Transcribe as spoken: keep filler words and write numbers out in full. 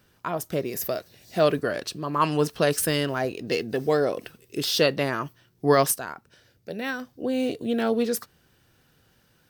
I was petty as fuck. Held a grudge. My mama was plexing, like, the, the world is shut down. World stopped. But now, we, you know, we just...